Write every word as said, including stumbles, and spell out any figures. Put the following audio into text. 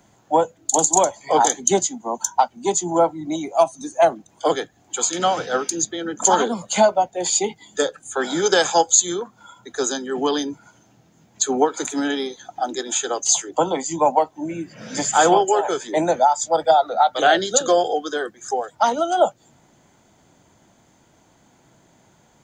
What? What's what? Okay. I can get you, bro. I can get you whoever you need off of this everything. Okay. Just so you know, everything's being recorded. I don't care about that shit. That for you, that helps you because then you're willing to work the community on getting shit out the street. But look, you gonna work with me? Just I will work time. with you. And look, I swear to God, look. I but I need look. to go over there before. All right, look, look, look.